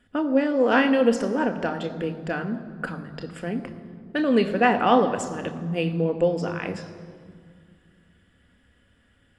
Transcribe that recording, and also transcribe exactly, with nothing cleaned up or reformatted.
"Oh, well, I noticed a lot of dodging being done," commented Frank, "and only for that all of us might have made more bullseyes."